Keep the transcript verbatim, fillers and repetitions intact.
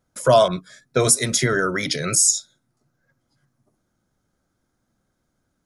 from those interior regions.